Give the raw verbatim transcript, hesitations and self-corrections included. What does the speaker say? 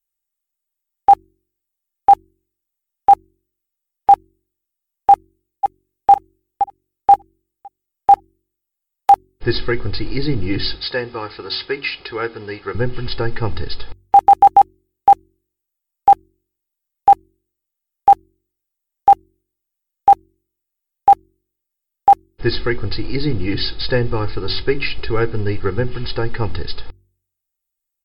This frequency is in use. Stand by for the speech to open the Remembrance Day contest. This frequency is in use. Stand by for the speech to open the Remembrance Day contest.